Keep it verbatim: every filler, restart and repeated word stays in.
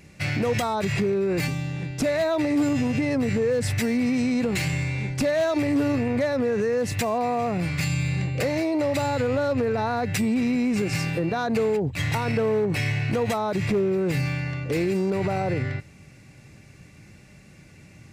Nobody could. Tell me who can give me this freedom. Tell me who can get me this far. Ain't nobody love me like Jesus. And I know, I know, nobody could. Ain't nobody.